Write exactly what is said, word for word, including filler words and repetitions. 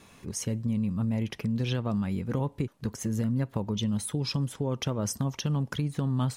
U Sjedinjenim Američkim Državama i Evropi, dok se zemlja pogođena sušom suočava s novčanom krizom,